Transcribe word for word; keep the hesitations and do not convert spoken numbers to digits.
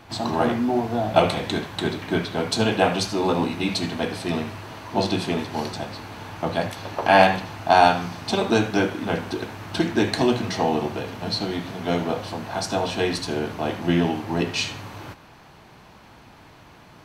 So I'm putting more there. Okay, good, good, good. Go turn it down just to the level you need to to make the feeling, positive feelings more intense. Okay, and um, turn up the, the you know, tweak the color control a little bit. You know, so you can go from pastel shades to like real rich